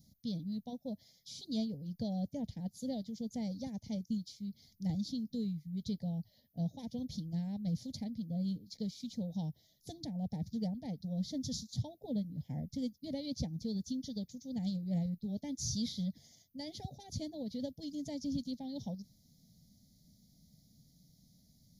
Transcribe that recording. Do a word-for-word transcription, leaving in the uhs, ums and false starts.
变，因为包括去年有一个调查资料，就是说在亚太地区，男性对于这个呃化妆品啊、美肤产品的这个需求哈，增长了百分之两百多，甚至是超过了女孩。这个越来越讲究的精致的猪猪男也越来越多，但其实男生花钱的，我觉得不一定在这些地方有好多。